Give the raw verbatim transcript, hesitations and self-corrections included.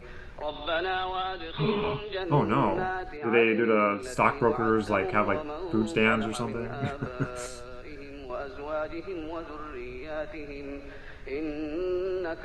Oh no. Do they do the stockbrokers like have like food stands or something?